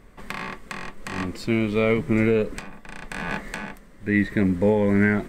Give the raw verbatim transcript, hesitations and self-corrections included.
And as soon as I open it up, bees come boiling out.